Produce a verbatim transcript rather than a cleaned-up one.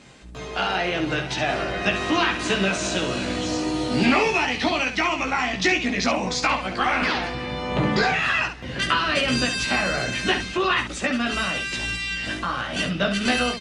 I am the terror that flaps in the sewers. Nobody called a jambalaya Jake in his own stomping ground. I am the terror that flaps in the night. I am the metal